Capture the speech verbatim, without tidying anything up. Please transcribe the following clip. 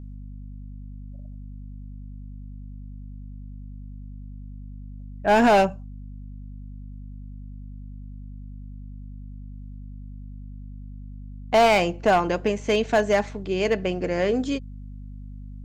Aham. É, então, daí eu pensei em fazer a fogueira bem grande